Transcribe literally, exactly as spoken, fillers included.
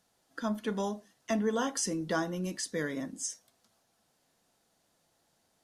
comfortable, and relaxing dining experience.